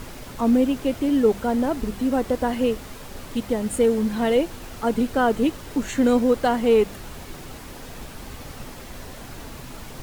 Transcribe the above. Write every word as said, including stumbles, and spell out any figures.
अमेरिकेतील लोकांना भीती वाटत आहे की त्यांचे उन्हाळे अधिकाधिक उष्ण होत आहेत.